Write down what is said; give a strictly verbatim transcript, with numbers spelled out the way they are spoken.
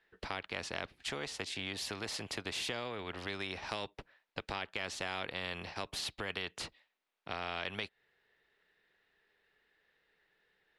podcast app of choice that you use to listen to the show. It would really help the podcast out and help spread it uh, and make